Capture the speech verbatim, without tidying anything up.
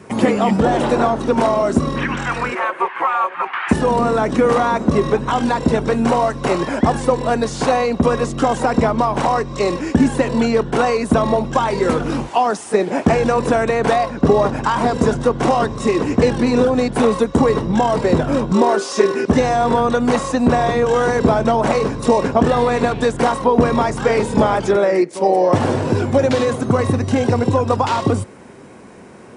Okay, I'm blasting off the Mars. Houston, we have a problem. Soaring like a rocket, but I'm not Kevin Martin. I'm so unashamed for this cross I got my heart in. He set me ablaze, I'm on fire. Arson, ain't no turning back, boy, I have just departed. It be Looney Tunes to quit Marvin, Martian. Yeah, I'm on a mission, I ain't worried about no hate tour. I'm blowing up this gospel with my space modulator. Wait a minute, it's the grace of the king coming full of opposite.